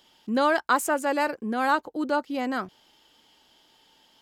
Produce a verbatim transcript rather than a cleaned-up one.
नळ आसा जाल्यार नळाक उदक येना.